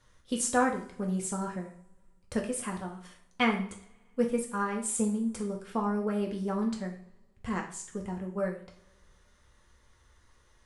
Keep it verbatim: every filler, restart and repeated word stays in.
He started when he saw her, took his hat off, and, with his eyes seeming to look far away beyond her, passed without a word.